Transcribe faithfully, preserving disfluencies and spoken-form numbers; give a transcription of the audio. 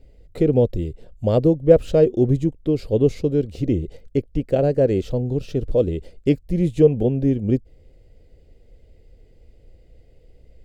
কর্তৃপক্ষের মতে, মাদক ব্যবসায় অভিযুক্ত সদস্যদের ঘিরে একটি কারাগারে সংঘর্ষের ফলে একত্রিশ জন বন্দীর মৃত্যু